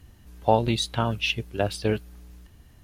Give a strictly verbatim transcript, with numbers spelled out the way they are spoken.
Paulice Township, Leicester.